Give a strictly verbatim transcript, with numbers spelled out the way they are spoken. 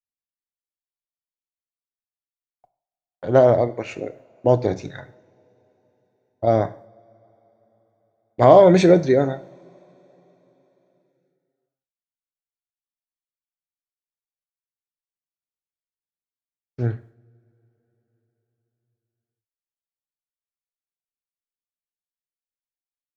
لأ، لأ أكبر شوية، أربعة وتلاتين عادي. آه. ما هو مشي بدري آه. إمم.